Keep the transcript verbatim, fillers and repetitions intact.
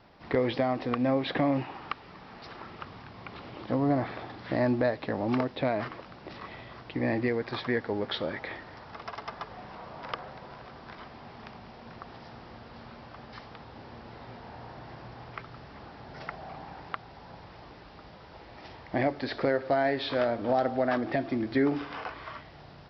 goes down to the nose cone. And we're going to fan back here one more time. Give you an idea what this vehicle looks like. I hope this clarifies uh, a lot of what I'm attempting to do.